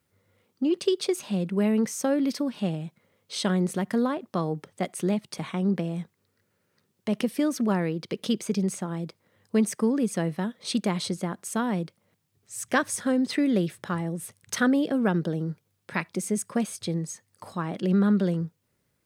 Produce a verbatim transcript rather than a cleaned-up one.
New teacher's head, wearing so little hair, shines like a light bulb that's left to hang bare. Becca feels worried but keeps it inside. When school is over, she dashes outside, scuffs home through leaf piles, tummy a-rumbling, practices questions, quietly mumbling.